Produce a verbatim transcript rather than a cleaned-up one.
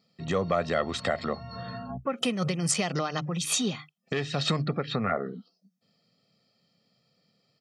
yo vaya a buscarlo. ¿Por qué no denunciarlo a la policía? Es asunto personal.